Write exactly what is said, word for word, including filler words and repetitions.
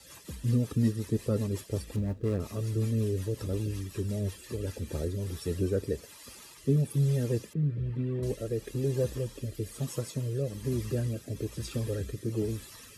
Donc n'hésitez pas dans l'espace commentaire à me donner votre avis justement sur la comparaison de ces deux athlètes. Et on finit avec une vidéo avec les athlètes qui ont fait sensation lors des dernières compétitions dans la catégorie